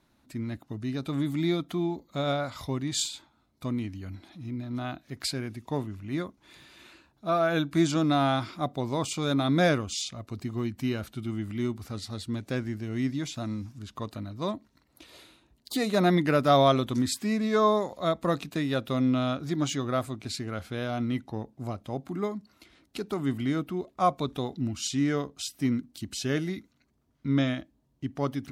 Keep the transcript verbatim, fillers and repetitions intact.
την εκπομπή για το βιβλίο του α, «Χωρίς τον ίδιον». Είναι ένα εξαιρετικό βιβλίο. Α, ελπίζω να αποδώσω ένα μέρος από τη γοητεία αυτού του βιβλίου που θα σας μετέδιδε ο ίδιος αν βρισκόταν εδώ. Και για να μην κρατάω άλλο το μυστήριο, α, πρόκειται για τον α, δημοσιογράφο και συγγραφέα Νίκο Βατόπουλο και το βιβλίο του «Από το Μουσείο στην Κυψέλη» με υπότιτλο